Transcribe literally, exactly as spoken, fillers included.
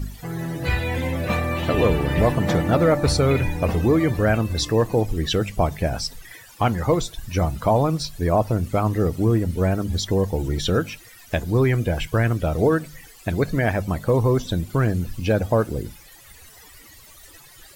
Hello, and welcome to another episode of the William Branham Historical Research Podcast. I'm your host, John Collins, the author and founder of William Branham Historical Research at william dash branham dot org, and with me I have my co-host and friend, Jed Hartley.